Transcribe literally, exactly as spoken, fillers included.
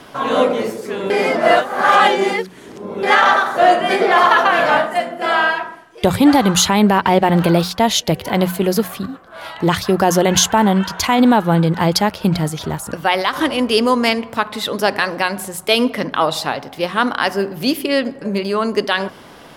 Doch hinter dem scheinbar albernen Gelächter steckt eine Philosophie. Lach-Yoga soll entspannen, die Teilnehmer wollen den Alltag hinter sich lassen. Weil Lachen in dem Moment praktisch unser ganzes Denken ausschaltet. Wir haben also wie viele Millionen Gedanken.